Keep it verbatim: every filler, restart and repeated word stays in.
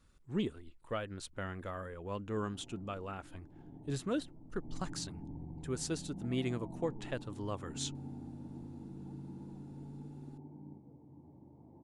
"Really?" cried Miss Berengaria, while Durham stood by laughing. "It is most perplexing to assist at the meeting of a quartet of lovers."